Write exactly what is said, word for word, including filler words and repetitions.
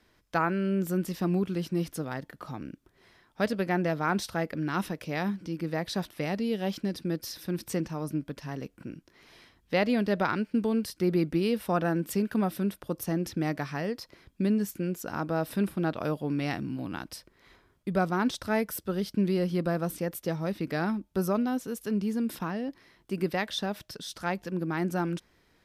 dann sind sie vermutlich nicht so weit gekommen. Heute begann der Warnstreik im Nahverkehr. Die Gewerkschaft Verdi rechnet mit fünfzehntausend Beteiligten. Verdi und der Beamtenbund D B B fordern zehn Komma fünf Prozent mehr Gehalt, mindestens aber fünfhundert Euro mehr im Monat. Über Warnstreiks berichten wir hier bei Was Jetzt ja häufiger. Besonders ist in diesem Fall, die Gewerkschaft streikt im gemeinsamen